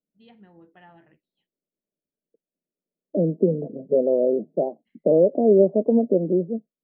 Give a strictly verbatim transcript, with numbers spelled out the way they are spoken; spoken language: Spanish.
días me voy para Barranquilla. Entiendo, mi cielo, ahí está. Todo cayó, fue como quien dice.